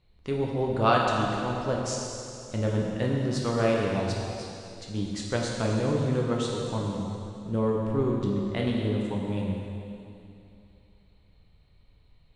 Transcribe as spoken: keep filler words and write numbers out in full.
They will hold God to be complex and of an endless variety of aspects, to be expressed by no universal formula, nor approved in any uniform manner.